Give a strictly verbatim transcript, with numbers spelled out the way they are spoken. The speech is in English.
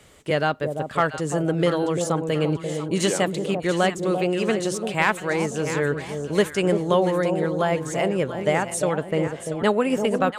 get up if the cart is in the middle or something, and you just have to keep your legs moving, even just calf raises or lifting and lowering your legs, any of that sort of thing. Now, what do you think about